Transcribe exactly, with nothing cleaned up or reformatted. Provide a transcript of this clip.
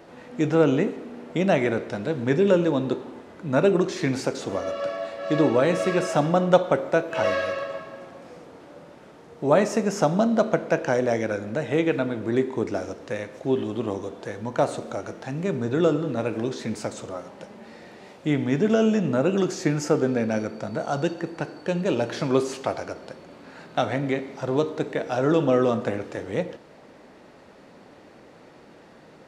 ಇದರಲ್ಲಿ ಏನಾಗಿರುತ್ತೆ ಅಂದರೆ ಮೆದುಳಲ್ಲಿ ಒಂದು ನರಗಳು ಕ್ಷೀಣಿಸೋಕ್ಕೆ ಶುರುವಾಗುತ್ತೆ. ಇದು ವಯಸ್ಸಿಗೆ ಸಂಬಂಧಪಟ್ಟ ಕಾಯಿಲೆ. ವಯಸ್ಸಿಗೆ ಸಂಬಂಧಪಟ್ಟ ಕಾಯಿಲೆ ಆಗಿರೋದ್ರಿಂದ ಹೇಗೆ ನಮಗೆ ಬಿಳಿ ಕೂದಲಾಗುತ್ತೆ, ಕೂದಲು ಉದುರು ಹೋಗುತ್ತೆ, ಮುಖ ಸುಕ್ಕಾಗುತ್ತೆ, ಹಾಗೆ ಮೆದುಳಲ್ಲೂ ನರಗಳು ಕ್ಷೀಣಿಸೋಕ್ಕೆ ಶುರುವಾಗುತ್ತೆ. ಈ ಮೆದುಳಲ್ಲಿ ನರಗಳು ಕ್ಷೀಣಿಸೋದ್ರಿಂದ ಏನಾಗುತ್ತೆ ಅಂದರೆ ಅದಕ್ಕೆ ತಕ್ಕಂಗೆ ಲಕ್ಷಣಗಳು ಸ್ಟಾರ್ಟ್ ಆಗುತ್ತೆ. ನಾವು ಹೆಂಗೆ ಅರವತ್ತಕ್ಕೆ ಅರಳು ಮರಳು ಅಂತ ಹೇಳ್ತೇವೆ,